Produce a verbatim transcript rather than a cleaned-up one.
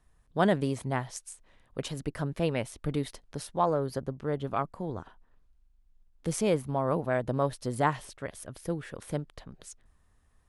One of these nests, which has become famous, produced the swallows of the Bridge of Arcola. This is, moreover, the most disastrous of social symptoms.